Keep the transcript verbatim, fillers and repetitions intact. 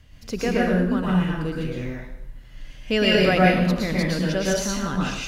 Together we want to have a good year. Haley and Brighton parents know just how much